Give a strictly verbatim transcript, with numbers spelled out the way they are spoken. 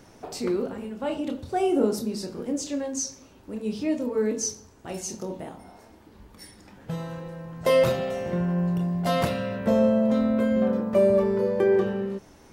Two, I invite you to play those musical instruments when you hear the words Bicycle Bell.